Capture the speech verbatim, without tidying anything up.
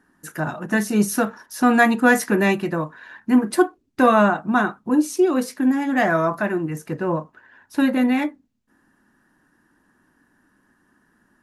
ですか。私、そ、そんなに詳しくないけど、でもちょっとは、まあ、美味しい、美味しくないぐらいはわかるんですけど、それでね、